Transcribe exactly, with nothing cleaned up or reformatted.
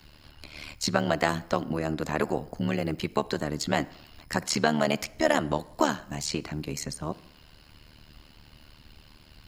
지방마다 떡 모양도 다르고 국물 내는 비법도 다르지만 각 지방만의 특별한 먹과 맛이 담겨 있어서